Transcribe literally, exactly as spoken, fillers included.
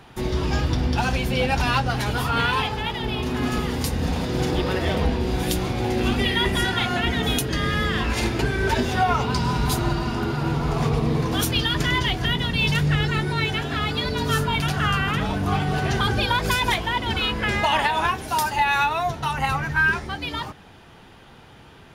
อาร์บีซีนะครับต่อแถวนะครับหยิบมาเลยมีรถตั้งไหนบ้างดูดิค่ะพร้อมสีรถตั้งไหนบ้างดูดีนะคะรับไว้นะคะยื่นรับไว้นะคะพร้อมสีรถตั้งไหนบ้างดูดีค่ะต่อแถวครับต่อแถวต่อแถวนะครับ